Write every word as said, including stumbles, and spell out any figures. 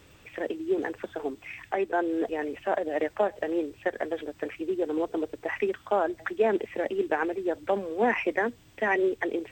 الإسرائيليين أنفسهم. أيضا يعني صائب عريقات أمين سر اللجنة التنفيذية لمنظمة التحرير قال قيام إسرائيل بعملية ضم واحدة تعني الإنسان